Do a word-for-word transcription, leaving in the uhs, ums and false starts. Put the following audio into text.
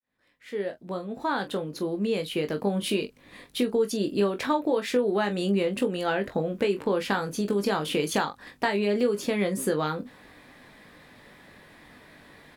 是文化种族灭绝的工具。据估计，有超过十五万名原住民儿童被迫上基督教学校，大约六千人死亡。